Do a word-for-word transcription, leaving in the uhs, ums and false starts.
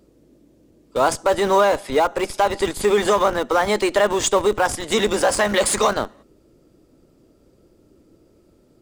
Господин Уэф, я представитель цивилизованной планеты и требую, чтобы вы проследили бы за своим лексиконом.